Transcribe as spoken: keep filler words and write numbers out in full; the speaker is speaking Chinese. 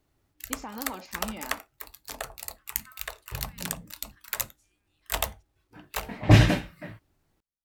你想的好长远啊。